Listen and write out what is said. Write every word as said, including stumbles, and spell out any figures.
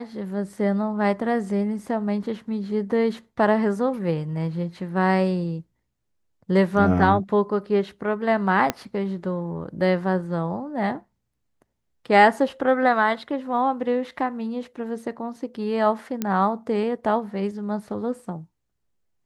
você não vai trazer inicialmente as medidas para resolver, né? A gente vai levantar Ah, um pouco aqui as problemáticas do, da evasão, né? Que essas problemáticas vão abrir os caminhos para você conseguir, ao final, ter talvez uma solução.